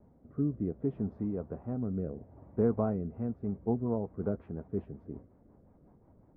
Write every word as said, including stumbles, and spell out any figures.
improve the efficiency of the hammer mill, thereby enhancing overall production efficiency.